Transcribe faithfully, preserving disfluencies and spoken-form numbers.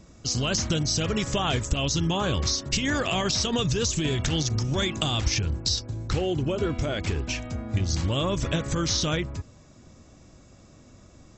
Less than seventy-five thousand miles. Here are some of this vehicle's great options. Cold weather package. Is love at first sight?